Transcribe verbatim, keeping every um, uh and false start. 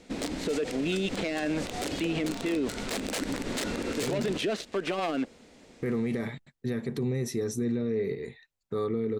so that we can see him too. This wasn't just for John. Pero mira, ya que tú me decías de lo de todo lo de los